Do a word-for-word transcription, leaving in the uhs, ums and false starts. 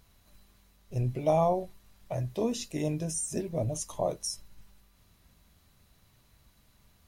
In Blau ein durchgehendes silbernes Kreuz.